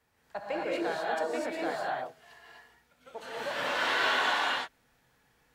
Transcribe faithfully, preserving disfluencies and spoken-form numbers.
A finger style. What's a finger style?